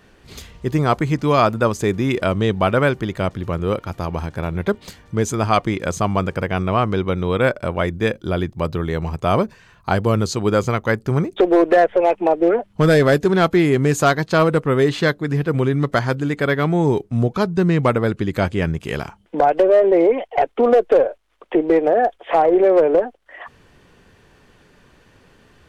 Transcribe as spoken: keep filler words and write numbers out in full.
ඉතින් අපි හිතුවා අද දවසේදී මේ බඩවැල් පිළිකා පිළිබඳව කතා බහ කරන්නට. මේ සඳහා අපි සම්බන්ධ කරගන්නවා මෙල්බන් නුවර වෛද්‍ය ලලිත් බද්රුලිය මහතාව. අයබෝන් සුබෝදෑසනක් වෛද්‍යතුමනි. සුබෝදෑසනක් මధుර. හොඳයි වෛද්‍යතුමනි, අපි මේ සාකච්ඡාවට ප්‍රවේශයක් විදිහට මුලින්ම පැහැදිලි කරගමු මොකක්ද මේ බඩවැල් පිළිකා කියන්නේ කියලා. බඩවැලේ ඇතුළත තිබෙන සෛලවල